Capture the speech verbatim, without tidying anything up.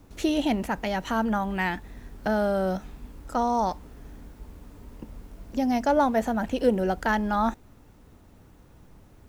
พี่เห็นศักยภาพน้องนะเออก็ยังไงก็ลองไปสมัครที่อื่นดูละกันเนาะ